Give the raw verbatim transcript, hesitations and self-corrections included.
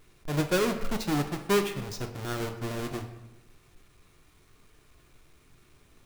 and the very pretty little fortunes of the married lady.